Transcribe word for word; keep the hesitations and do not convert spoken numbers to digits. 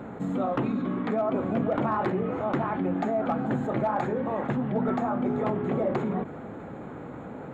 Sorry, 너는 후회하리 하는 내 방 구석가득 추억을 담은 용기에